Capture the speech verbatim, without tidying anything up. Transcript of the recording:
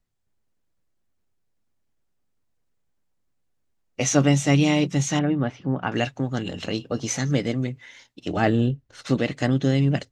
Eso pensaría, pensaba lo mismo, así como hablar como con el rey, o quizás meterme igual súper canuto de mi parte.